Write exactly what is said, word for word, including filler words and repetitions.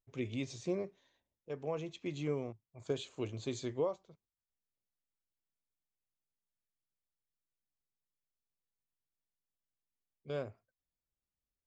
preguiça, assim, né? É bom a gente pedir um, um fast food. Não sei se você gosta. É.